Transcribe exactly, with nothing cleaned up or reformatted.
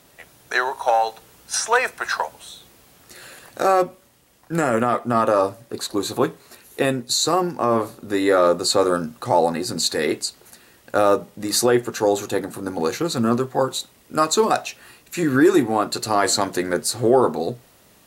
They were called slave patrols. Uh, no, not not uh exclusively. In some of the uh, the southern colonies and states, uh, the slave patrols were taken from the militias, and in other parts, not so much. If you really want to tie something that's horrible